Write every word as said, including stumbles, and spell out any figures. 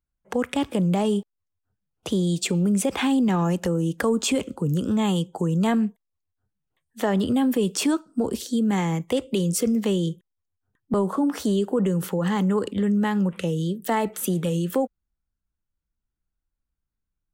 podcast gần đây thì chúng mình rất hay nói tới câu chuyện của những ngày cuối năm. Vào những năm về trước, mỗi khi mà Tết đến xuân về, bầu không khí của đường phố Hà Nội luôn mang một cái vibe gì đấy vô